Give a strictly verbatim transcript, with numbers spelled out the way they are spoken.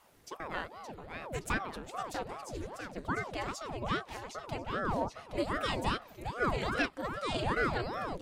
정말 늦잠을 좀 늦잠을 늦잠을 그렇게 하시는 게 하시는 거고 내가 이제 내가 자꾸 깨요.